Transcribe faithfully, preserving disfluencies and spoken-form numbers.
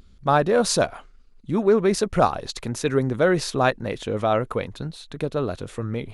My dear sir, you will be surprised, considering the very slight nature of our acquaintance, to get a letter from me.